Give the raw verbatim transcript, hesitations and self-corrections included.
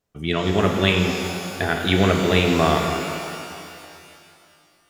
You know, you want to blame, uh, you want to blame, um,